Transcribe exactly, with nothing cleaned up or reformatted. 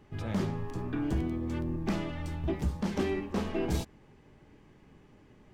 Damn.